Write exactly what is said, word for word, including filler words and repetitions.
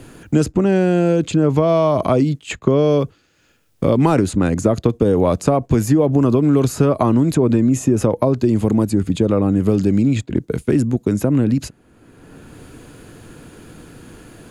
Ne spune cineva aici că, Marius mai exact, tot pe WhatsApp, ziua bună domnilor, să anunțe o demisie sau alte informații oficiale la nivel de miniștri pe Facebook înseamnă lipsă